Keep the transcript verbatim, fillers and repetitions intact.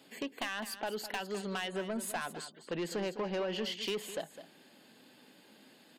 eficaz para os casos mais avançados, por isso recorreu à justiça.